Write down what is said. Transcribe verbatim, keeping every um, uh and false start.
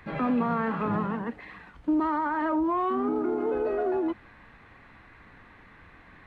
My heart, my world.